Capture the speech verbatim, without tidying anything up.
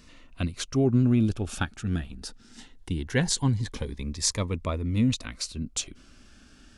An extraordinary little fact remains: the address on his clothing discovered by the merest accident too.